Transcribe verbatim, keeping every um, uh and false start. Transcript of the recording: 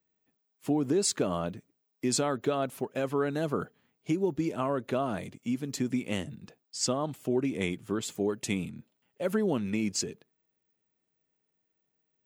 For this God is our God forever and ever. He will be our guide even to the end. Psalm forty-eight, verse fourteen. Everyone needs it.